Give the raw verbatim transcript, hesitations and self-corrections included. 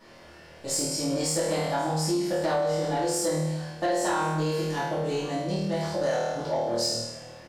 De sint-minister kent Amomsi vertelde journalisten dat het samenleving haar problemen niet met geweld moet oplossen.